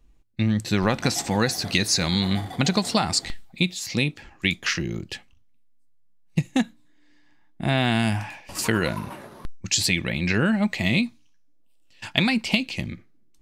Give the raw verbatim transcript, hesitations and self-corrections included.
Mm, to the Rutgast Forest to get some magical flask. Eat, sleep, recruit. uh, Furan, which is a ranger. Okay. I might take him.